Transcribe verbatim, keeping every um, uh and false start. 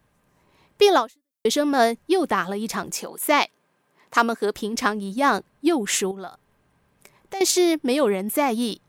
卞老师的学生们又打了一场球赛，他们和平常一样又输了，但是没有人在意，